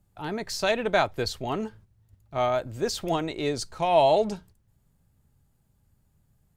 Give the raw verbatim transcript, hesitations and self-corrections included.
I'm excited about this one. Uh, this one is called